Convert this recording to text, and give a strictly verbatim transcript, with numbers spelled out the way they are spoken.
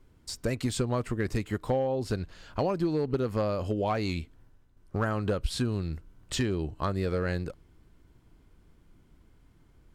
Thank you so much. We're going to take your calls, and I want to do a little bit of a Hawaii roundup soon, too, on the other end.